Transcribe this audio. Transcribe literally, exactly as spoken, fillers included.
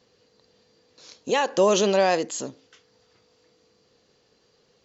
я тоже нравится